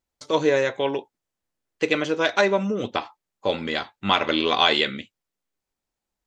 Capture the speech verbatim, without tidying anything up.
ohjaaja, kun on ollut tekemässä jotain aivan muuta hommia Marvelilla aiemmin.